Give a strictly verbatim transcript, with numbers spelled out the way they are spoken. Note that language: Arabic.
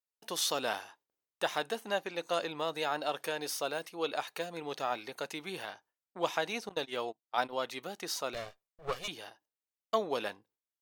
الصلاة. تحدثنا في اللقاء الماضي عن أركان الصلاة والأحكام المتعلقة بها، وحديثنا اليوم عن واجبات الصلاة، وهي: أولا،